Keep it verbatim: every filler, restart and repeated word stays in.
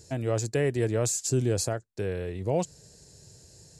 Men jo også i dag, det har de også tidligere sagt øh, i vores